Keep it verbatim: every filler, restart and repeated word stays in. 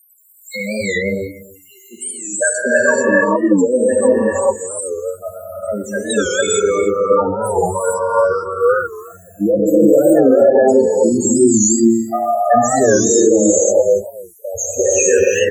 That's going to help you. The other thing that I realize is you